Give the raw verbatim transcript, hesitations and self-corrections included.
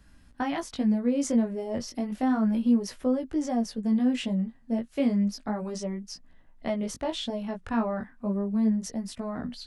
I asked him the reason of this, and found that he was fully possessed with the notion that Finns are wizards, and especially have power over winds and storms.